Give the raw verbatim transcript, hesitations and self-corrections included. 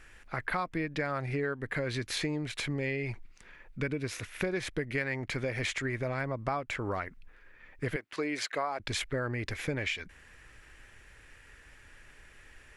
I copy it down here because it seems to me that it is the fittest beginning to the history that I am about to write, if it please God to spare me to finish it.